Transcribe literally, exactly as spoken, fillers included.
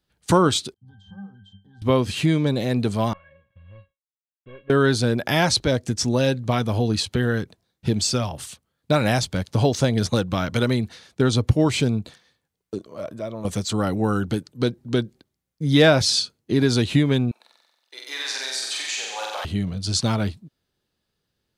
First, the church is both human and divine. There is an aspect that's led by the Holy Spirit himself. Not an aspect, the whole thing is led by it. But I mean, there's a portion, I don't know if that's the right word, but but but yes, it is a human, it is an institution led by humans. It's not a